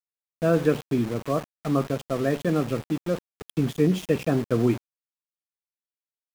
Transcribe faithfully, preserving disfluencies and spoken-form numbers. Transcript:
s'ha d'exercir d'acord amb el que estableixen els articles cinc-cents seixanta-vuit.